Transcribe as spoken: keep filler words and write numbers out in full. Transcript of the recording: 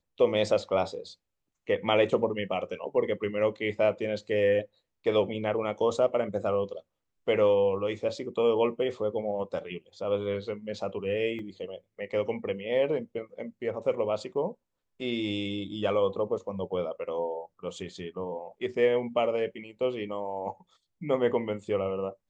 tomé esas clases. Que mal hecho por mi parte, ¿no? Porque primero quizá tienes que, que dominar una cosa para empezar otra. Pero lo hice así todo de golpe y fue como terrible, ¿sabes? Me saturé y dije, me, me quedo con Premiere, empiezo a hacer lo básico y, y ya lo otro pues cuando pueda. Pero, pero sí, sí, lo hice un par de pinitos y no, no me convenció, la verdad.